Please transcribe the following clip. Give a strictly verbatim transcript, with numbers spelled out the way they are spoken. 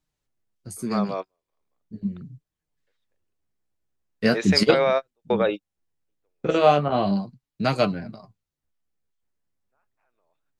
さすがに。まあまあ。うん。え、だっえ、て先輩はどこがいいと思う？それはな、長野やな。